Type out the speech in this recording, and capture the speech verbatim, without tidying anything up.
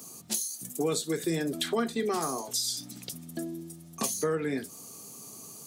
was within twenty miles of Berlin.